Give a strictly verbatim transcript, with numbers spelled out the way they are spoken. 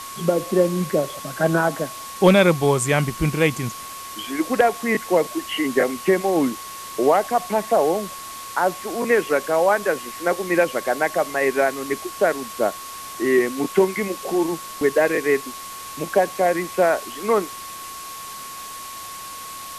kubatsira nyika zvakanaka. Honorable Ziyambi, pindura itinzwe. Zviri kuda kuitwa kuchinja mutemo uyu wakapasa hongu, asi une zvakawanda zvisina kumira zvakanaka maererano nekusarudza e, mutongi mukuru wedare redu. Mukatarisa zvinonzi